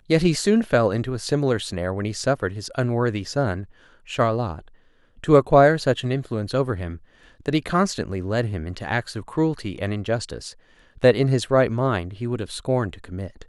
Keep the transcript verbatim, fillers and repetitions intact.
Yet he soon fell into a similar snare when he suffered his unworthy son, Charlot, to acquire such an influence over him that he constantly led him into acts of cruelty and injustice that in his right mind he would have scorned to commit.